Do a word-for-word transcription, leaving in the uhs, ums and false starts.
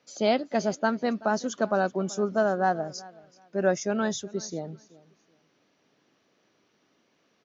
Cert que s'estan fent passos cap a la consulta de dades, però això no és suficient.